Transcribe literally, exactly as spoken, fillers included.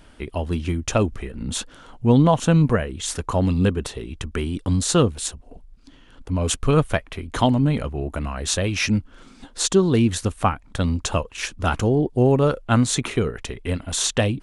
of the utopians will not embrace the common liberty to be unserviceable. The most perfect economy of organisation still leaves the fact untouched that all order and security in a state